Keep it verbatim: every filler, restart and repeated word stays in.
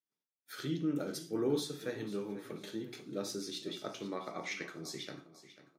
Frieden als bloße Verhinderung von Krieg lasse sich durch atomare Abschreckung sichern.